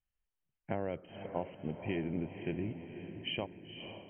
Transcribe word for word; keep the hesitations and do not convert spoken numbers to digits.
Arabs often appeared in the city. Shops